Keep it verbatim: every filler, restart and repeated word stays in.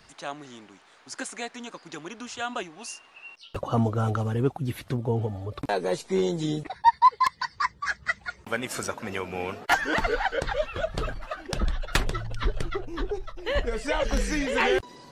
icyamuhinduye uziko asigaye atinyuka kujya muri dushe yambaye ubusa kwa muganga barebe kugifite ubwonko mu mutwe agashwingi banifuza kumenya umuntu